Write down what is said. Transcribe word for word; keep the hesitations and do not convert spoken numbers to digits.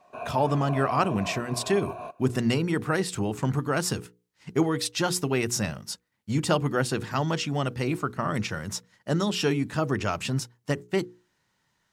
Call them on your auto insurance, too, with the Name Your Price tool from Progressive. It works just the way it sounds. You tell Progressive how much you want to pay for car insurance, and they'll show you coverage options that fit.